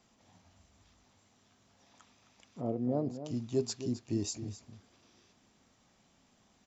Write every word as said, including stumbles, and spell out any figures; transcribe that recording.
армянские детские песни